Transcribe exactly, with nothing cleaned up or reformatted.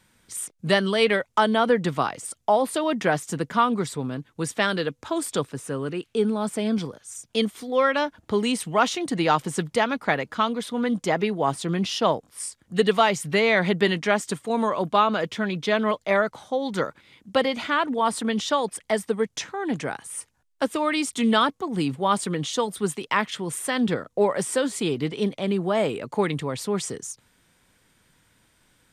Then later, another device, also addressed to the Congresswoman, was found at a postal facility in Los Angeles. In Florida, police rushing to the office of Democratic Congresswoman Debbie Wasserman Schultz. The device there had been addressed to former Obama Attorney General Eric Holder, but it had Wasserman Schultz as the return address. Authorities do not believe Wasserman Schultz was the actual sender or associated in any way, according to our sources.